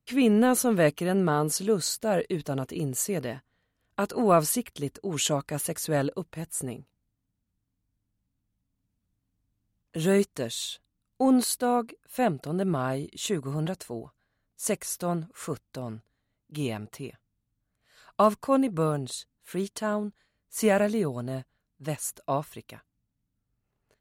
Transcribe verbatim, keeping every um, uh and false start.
Kvinna som väcker en mans lustar utan att inse det. Att oavsiktligt orsaka sexuell upphetsning. Reuters, onsdag femtonde maj tjugohundratvå, sexton sjutton G M T. Av Connie Burns, Freetown, Sierra Leone, Västafrika.